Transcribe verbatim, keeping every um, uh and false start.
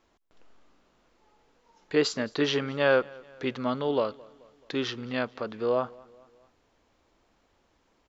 Песня «Ты же меня пидманула», «Ты же меня подвела».